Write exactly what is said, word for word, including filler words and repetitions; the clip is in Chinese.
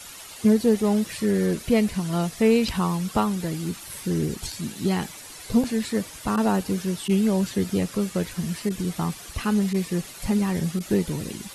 而最终是变成了非常棒的一次体验。同时是爸爸就是巡游世界各个城市地方，他们这是参加人数最多的一次。